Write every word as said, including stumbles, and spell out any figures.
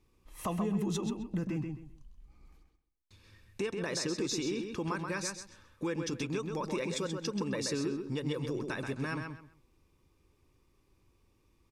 Phóng viên Vũ Dũng đưa tin. Tiếp đại sứ Thụy Sĩ Thomas Gass, quyền Chủ tịch nước Võ Thị Ánh Xuân chúc mừng đại sứ nhận nhiệm vụ tại Việt Nam.